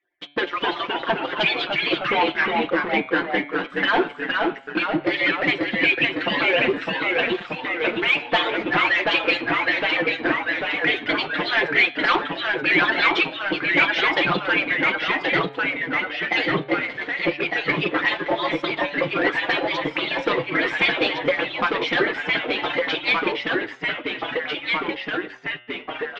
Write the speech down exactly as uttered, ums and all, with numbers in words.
Setting